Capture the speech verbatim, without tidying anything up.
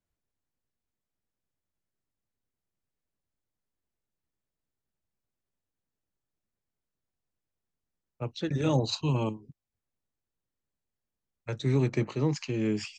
Après, l'I A en soi a toujours été présente. Ce qui est, ce